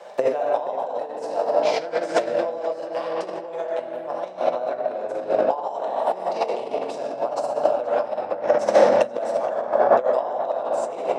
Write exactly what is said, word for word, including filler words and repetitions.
They've got all the good stuff, shirts, sandals, activewear, and fine leather goods, all at fifty to eighty percent less than other high-end brands. And the best part, they're all about saving